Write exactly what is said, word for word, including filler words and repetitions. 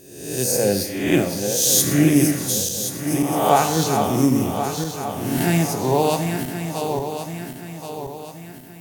As, you know, streaming flowers are blooming. I have to roll up.